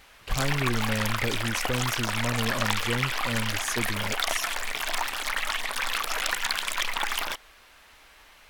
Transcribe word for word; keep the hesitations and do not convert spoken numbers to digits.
Kindly man, but he spends his money on drink and cigarettes.